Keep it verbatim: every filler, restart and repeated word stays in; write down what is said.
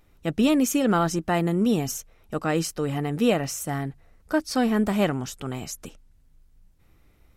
ja pieni silmälasipäinen mies, joka istui hänen vieressään, katsoi häntä hermostuneesti.